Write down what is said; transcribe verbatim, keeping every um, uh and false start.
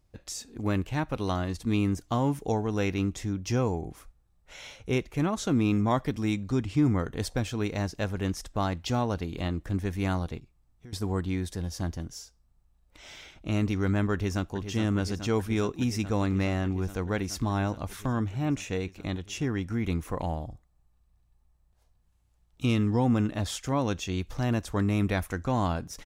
when capitalized, means of or relating to Jove. It can also mean markedly good-humored, especially as evidenced by jollity and conviviality. Here's the word used in a sentence. Andy remembered his Uncle Jim as a jovial, easygoing man with a ready smile, a firm handshake, and a cheery greeting for all. In Roman astrology, planets were named after gods,